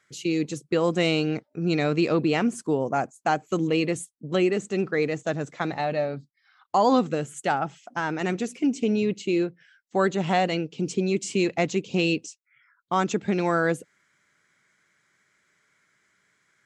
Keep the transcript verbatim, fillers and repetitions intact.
to just building, you know, the O B M school. That's, that's the latest, latest and greatest that has come out of all of this stuff. Um, and I've just continued to forge ahead and continue to educate entrepreneurs.